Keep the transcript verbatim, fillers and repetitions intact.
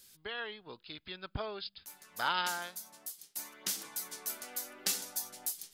Barry will keep you in the post. Bye.